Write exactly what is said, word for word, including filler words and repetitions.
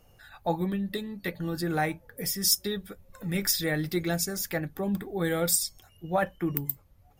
Augmenting technology like assistive mixed reality glasses can prompt wearers what to do.